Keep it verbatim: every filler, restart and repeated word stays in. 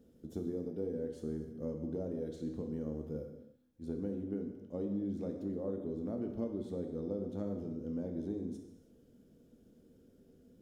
until the other day, actually. Uh, Bugatti actually put me on with that. He's like, man, you've been, all you need is like three articles. And I've been published like eleven times in, in magazines.